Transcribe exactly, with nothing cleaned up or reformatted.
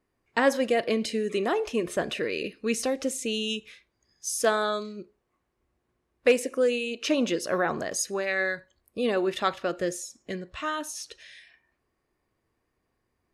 As we get into the nineteenth century, we start to see some basically changes around this where, you know, we've talked about this in the past.